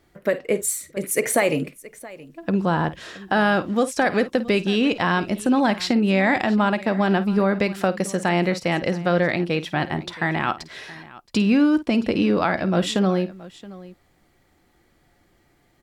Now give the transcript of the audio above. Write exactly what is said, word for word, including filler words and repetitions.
But it's it's exciting. It's exciting. I'm glad. Uh, we'll start with the biggie. Um, it's an election year. And Monica, one of your big focuses, I understand, is voter engagement and turnout. Do you think that you are emotionally